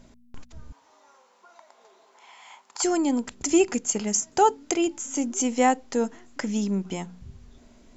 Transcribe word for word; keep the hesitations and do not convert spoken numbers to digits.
тюнинг двигателя сто тридцать девятую квимби